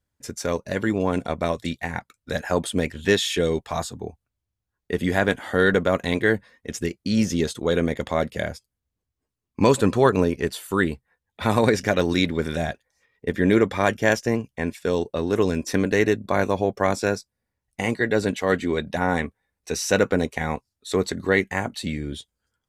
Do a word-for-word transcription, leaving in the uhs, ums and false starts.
to tell everyone about the app that helps make this show possible. If you haven't heard about Anchor, it's the easiest way to make a podcast. Most importantly, it's free. I always got to lead with that. If you're new to podcasting and feel a little intimidated by the whole process, Anchor doesn't charge you a dime to set up an account, so it's a great app to use.